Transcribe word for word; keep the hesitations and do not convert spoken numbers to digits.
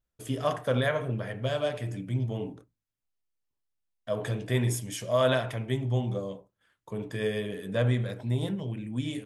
في اكتر لعبه كنت بحبها بقى كانت البينج بونج، او كان تنس، مش اه لا كان بينج بونج اه. كنت، ده بيبقى اتنين والوي